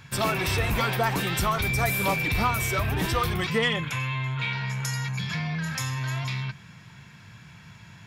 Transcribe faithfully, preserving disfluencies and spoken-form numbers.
Time machine, go back in time and take them off your past self and enjoy them again.